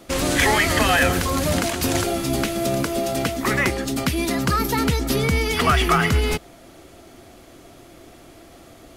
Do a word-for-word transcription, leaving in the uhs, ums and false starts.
Throwing fire. Grenade. Flashbang.